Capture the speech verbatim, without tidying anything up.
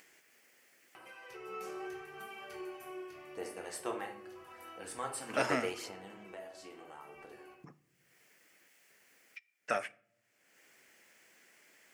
Des de l'estómac, els mots se'm repeteixen en un vers i en un altre. Tá.